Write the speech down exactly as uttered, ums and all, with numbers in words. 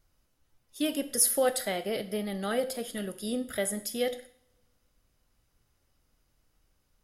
Hier gibt es Vorträge, in denen neue Technologien präsentiert